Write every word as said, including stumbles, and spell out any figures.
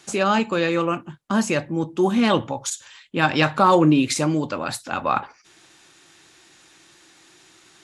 aikoja, jolloin asiat muuttuu helpoksi ja, ja kauniiksi ja muuta vastaavaa.